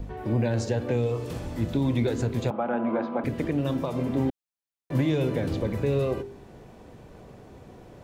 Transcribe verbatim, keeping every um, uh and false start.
penggunaan senjata itu juga satu cabaran juga sebab kita kena nampak benda tu real kan, sebab kita